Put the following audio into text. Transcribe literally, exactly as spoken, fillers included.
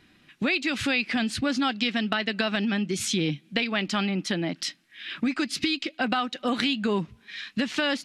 Radio frequency was not given by the government this year. They went on internet. We could speak about Origo, the first